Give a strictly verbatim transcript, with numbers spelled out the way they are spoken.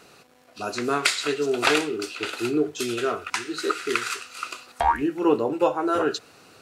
마지막 최종으로 이렇게 등록 중이랑 무기 세트 일부러 넘버 하나를